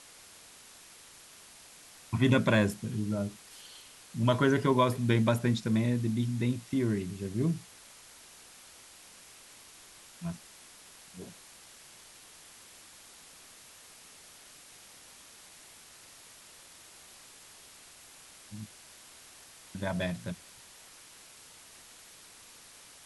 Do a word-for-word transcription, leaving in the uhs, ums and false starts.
A vida presta, exato. Uma coisa que eu gosto bem bastante também é The Big Bang Theory, já viu? Nossa, bom. T V aberta.